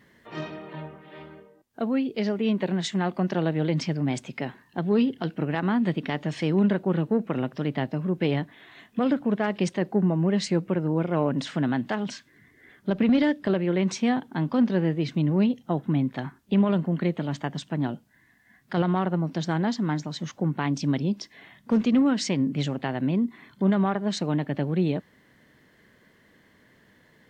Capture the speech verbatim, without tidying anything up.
Avui és el Dia Internacional contra la Violència Domèstica. Avui, el programa, dedicat a fer un recorregut per l'actualitat europea, vol recordar aquesta commemoració per dues raons fonamentals. La primera, que la violència, en contra de disminuir, augmenta, i molt en concret a l'estat espanyol. Que la mort de moltes dones a mans dels seus companys i marits continua sent, dissortadament, una mort de segona categoria.